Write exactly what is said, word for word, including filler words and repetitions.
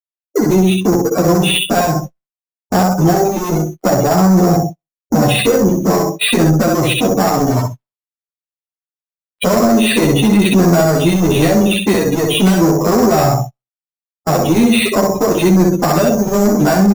visto a não estar a moglie pagana lasciando senza lo stopano. Wczoraj święciliśmy narodziny ziemskie wiecznego króla, a dziś obchodzimy chwalebną nań